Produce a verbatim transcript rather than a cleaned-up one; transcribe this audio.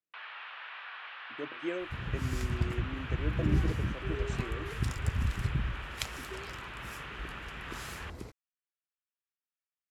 Yo quiero, en mi en mi interior también quiero pensar que es así, ¿eh?